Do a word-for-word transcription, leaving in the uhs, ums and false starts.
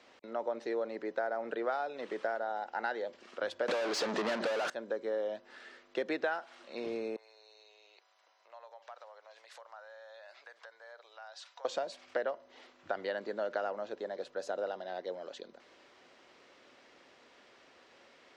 No concibo ni pitar a un rival, ni pitar a, a nadie. Respeto el sentimiento de la gente que, que pita y no lo comparto porque no es mi forma de, de entender las cosas, pero también entiendo que cada uno se tiene que expresar de la manera que uno lo sienta.